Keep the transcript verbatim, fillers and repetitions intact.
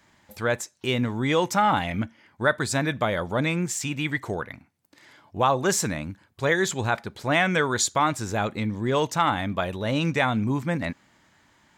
threats in real time, represented by a running C D recording. While listening, players will have to plan their responses out in real time by laying down movement and